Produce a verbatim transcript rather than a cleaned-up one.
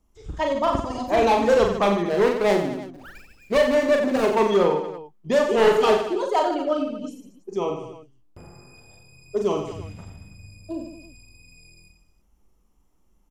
Can you bounce for your family? I'm head of the family. I don't try me. No, no, no, no, no, come here. They for fight. You know, say I don't want you this. What's your hand? What's your hand?